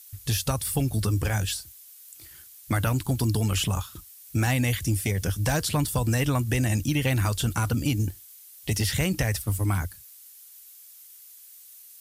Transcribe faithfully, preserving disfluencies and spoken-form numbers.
De stad fonkelt en bruist. Maar dan komt een donderslag. mei negentien veertig. Duitsland valt Nederland binnen en iedereen houdt zijn adem in. Dit is geen tijd voor vermaak.